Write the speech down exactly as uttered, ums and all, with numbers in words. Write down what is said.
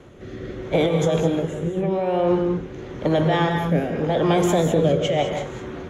And it's like in the feeding room, in the bathroom. Let my sons go check.